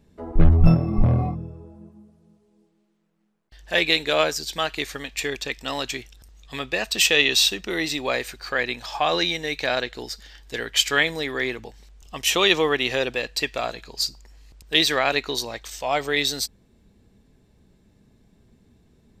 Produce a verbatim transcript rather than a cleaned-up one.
Hey again guys, it's Mark here from Matura Technology. I'm about to show you a super easy way for creating highly unique articles that are extremely readable. I'm sure you've already heard about tip articles. These are articles like five reasons